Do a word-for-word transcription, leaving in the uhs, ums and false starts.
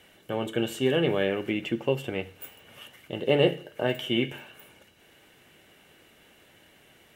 no one's going to see it anyway. It'll be too close to me. And in it, I keep